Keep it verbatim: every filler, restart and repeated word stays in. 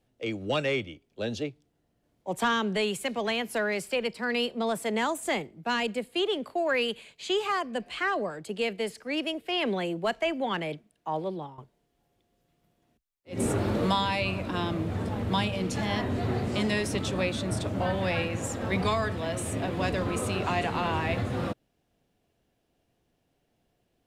a one eighty. Lindsay? Well, Tom, the simple answer is State Attorney Melissa Nelson. By defeating Corey, she had the power to give this grieving family what they wanted all along. It's my, um, my intent in those situations to always, regardless of whether we see eye to eye,